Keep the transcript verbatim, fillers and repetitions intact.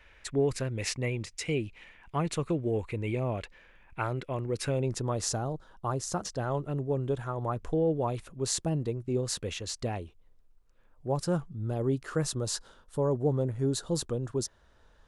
water misnamed tea, I took a walk in the yard, and on returning to my cell I sat down and wondered how my poor wife was spending the auspicious day. What a merry Christmas for a woman whose husband was